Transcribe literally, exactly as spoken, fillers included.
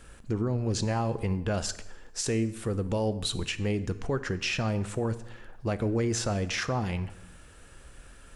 The room was now in dusk, save for the bulbs which made the portrait shine forth like a wayside shrine.